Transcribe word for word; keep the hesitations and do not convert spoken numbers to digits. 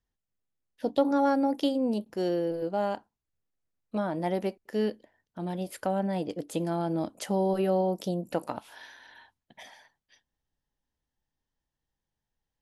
外側の筋肉は、まあ、なるべくあまり使わないで、内側の腸腰筋とか、